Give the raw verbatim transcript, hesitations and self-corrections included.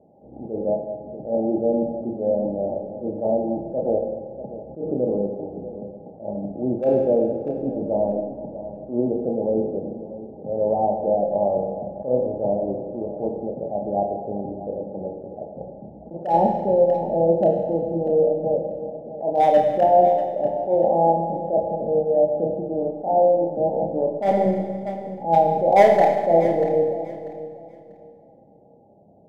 data, and we then began uh, designing several system iterations. Um, we then did system design through the simulation and arrived at our current design, which we were fortunate to have the opportunity to implement successfully. Bastion always has proved to me a lot of stress, a full-on construction area, safety required, no indoor plumbing. Um, so all of that started with